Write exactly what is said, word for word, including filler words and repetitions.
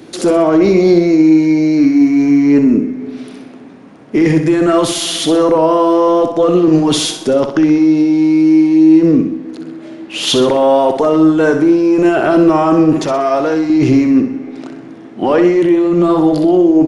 نستعين اهدنا الصراط المستقيم صراط الذين أنعمت عليهم غير المغضوب